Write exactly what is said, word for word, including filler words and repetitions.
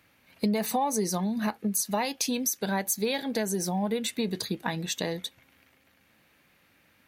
In der Vorsaison hatten zwei Teams bereits während der Saison den Spielbetrieb eingestellt.